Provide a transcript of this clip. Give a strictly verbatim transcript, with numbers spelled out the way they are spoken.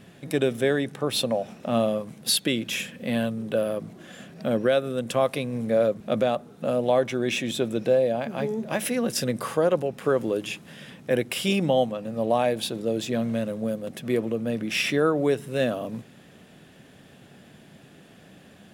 Get a very personal uh, speech, and uh, uh, rather than talking uh, about uh, larger issues of the day, I, mm-hmm. I, I feel it's an incredible privilege at a key moment in the lives of those young men and women to be able to maybe share with them